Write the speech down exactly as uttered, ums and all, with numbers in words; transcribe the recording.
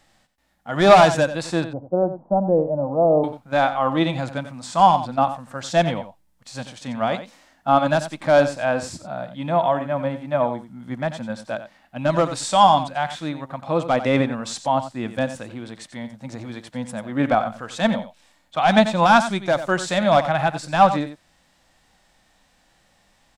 I realize that this is the third Sunday in a row that our reading has been from the Psalms and not from First Samuel, which is interesting, right? Um, and that's because, as uh, you know, already know, many of you know, we've, we've mentioned this, that a number of the Psalms actually were composed by David in response to the events that he was experiencing, things that he was experiencing that we read about in First Samuel. So I mentioned last week that First Samuel, I kind of had this analogy.